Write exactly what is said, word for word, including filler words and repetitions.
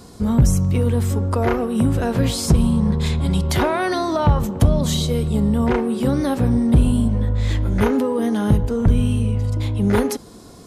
Most beautiful girl you've ever seen. An eternal love bullshit you know you'll never mean. Remember when I believed you meant to